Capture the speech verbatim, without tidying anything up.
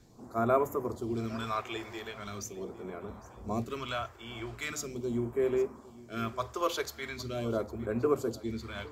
കാലാവസ്ഥ കുറച്ചുകൂടി നമ്മുടെ നാട്ടിലെ ഇന്ത്യയിലെ കാലാവസ്ഥ പോലെ തന്നെയാണ്. മാത്രമല്ല ഈ യു കെനെ സംബന്ധിച്ച് യു കെയിൽ പത്ത് വർഷം എക്സ്പീരിയൻസ്ഡായ ഒരാൾക്കും രണ്ട് വർഷം എക്സ്പീരിയൻസ്ഡായ